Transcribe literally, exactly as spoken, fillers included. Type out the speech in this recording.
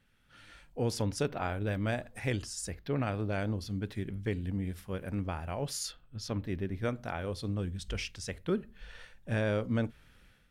Og sånn sett er det med helsesektoren, er det er noe som betyr veldig mye for enhver av oss. Samtidig, ikke sant? Det er jo også Norges største sektor. Men